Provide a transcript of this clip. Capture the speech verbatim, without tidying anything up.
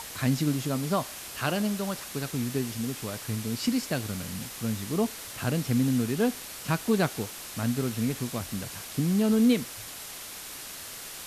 간식을 주시면서 다른 행동을 자꾸 자꾸 유도해 주시는 게 좋아요. 그 행동이 싫으시다 그러면요. 그런 식으로 다른 재밌는 놀이를 자꾸 자꾸 만들어 주는 게 좋을 것 같습니다. 자, 김연우님.